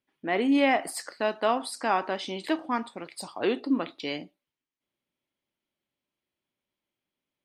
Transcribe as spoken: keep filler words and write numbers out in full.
Мария Склодовска одоо шинжлэх ухаанд суралцах оюутан болжээ.